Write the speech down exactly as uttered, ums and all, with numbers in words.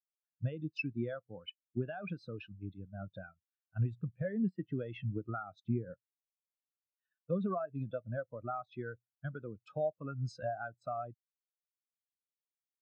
made it through the airport without a social media meltdown, and he's comparing the situation with last year. Those arriving in Dublin Airport last year, remember there were tarpaulins uh, outside.